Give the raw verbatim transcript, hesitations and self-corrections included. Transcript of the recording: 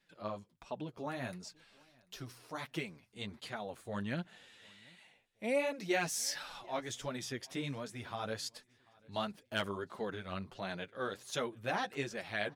of public lands to fracking in California. And yes, August twenty sixteen was the hottest month ever recorded on planet Earth. So that is ahead.